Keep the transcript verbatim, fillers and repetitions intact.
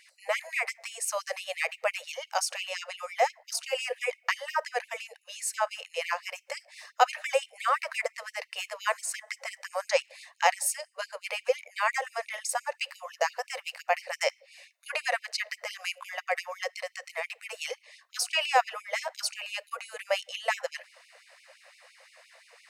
நன்னடத்தை சோதனையின் அடிப்படையில் ஆஸ்திரேலியாவில் உள்ள ஆஸ்திரேலியர்கள் அல்லாதவர்களின் வீசாவை நிராகரித்து அவர்களை நாடு கடத்துவதற்கு ஏதுவான சட்ட திருத்தம் ஒன்றை அரசு வெகு விரைவில் நாடாளுமன்றில் சமர்ப்பிக்க உள்ளதாக தெரிவிக்கப்படுகிறது. குடிவரவு சட்டத்தில் மேற்கொள்ளப்பட உள்ள திருத்தத்தின் அடிப்படையில் ஆஸ்திரேலியாவில் உள்ள ஆஸ்திரேலிய குடியுரிமை இல்லாதவர்